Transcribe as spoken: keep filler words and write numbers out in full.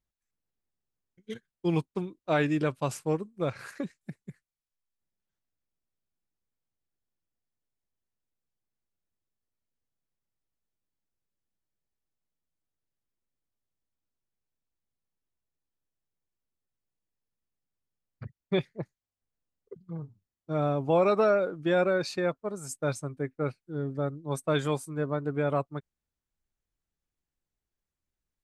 Unuttum I D ile pasaportu da. Ee, bu arada bir ara şey yaparız istersen tekrar. Ee, ben nostalji olsun diye ben de bir ara atmak